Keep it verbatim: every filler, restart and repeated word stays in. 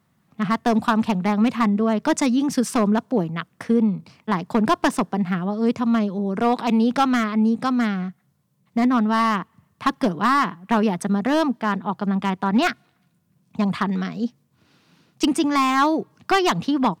นะคะเติมความแข็งแรงไม่ทันด้วยก็จะยิ่งทรุดโทรมและป่วยหนักขึ้นหลายคนก็ประสบปัญหาว่าเอ้ยทำไมโอ้โรคอันนี้ก็มาอันนี้ก็มาแน่นอนว่าถ้าเกิดว่าเราอยากจะมาเริ่มการออกกำลังกายตอนเนี้ยยังทันไหมจริงๆแล้วก็อย่างที่บอก